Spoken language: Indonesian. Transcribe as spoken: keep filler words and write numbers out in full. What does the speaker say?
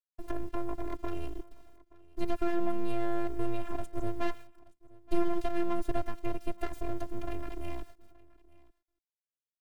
Jadi kalau emangnya dunia harus berubah, ya mungkin memang sudah takdir kita sih untuk menerimanya.